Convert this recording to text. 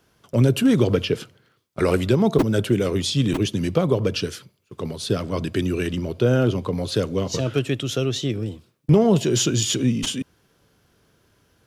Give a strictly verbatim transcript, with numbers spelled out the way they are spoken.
On a tué Gorbatchev. Alors évidemment, comme on a tué la Russie, les Russes n'aimaient pas Gorbatchev. Ils ont commencé à avoir des pénuries alimentaires, ils ont commencé à avoir... C'est un peu tué tout seul aussi, oui. Non, c'est... c'est, c'est